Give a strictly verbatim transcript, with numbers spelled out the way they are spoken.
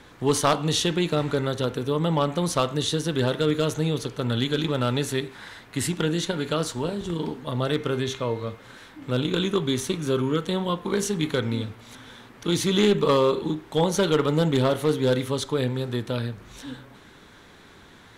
वो सात निश्चय पे ही काम करना चाहते थे। और मैं मानता हूँ सात निश्चय से बिहार का विकास नहीं हो सकता। नली गली बनाने से किसी प्रदेश का विकास हुआ है जो हमारे प्रदेश का होगा? नली गली तो बेसिक ज़रूरतें हैं, वो आपको वैसे भी करनी है। तो इसीलिए कौन सा गठबंधन बिहार फर्स्ट, बिहारी फर्स्ट को अहमियत देता है?